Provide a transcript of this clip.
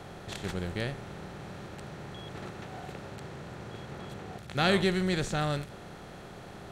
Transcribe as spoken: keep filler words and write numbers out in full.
Stupid, okay? Now you're giving me the silent